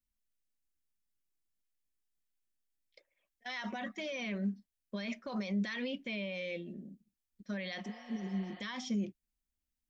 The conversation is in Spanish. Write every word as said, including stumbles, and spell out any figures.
No, y aparte, podés comentar, viste, el- sobre la trama, los detalles